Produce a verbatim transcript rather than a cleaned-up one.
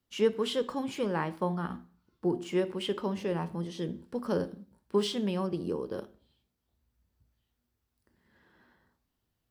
绝不是空穴来风啊，不，绝不是空穴来风，就是不可能，不是没有理由的。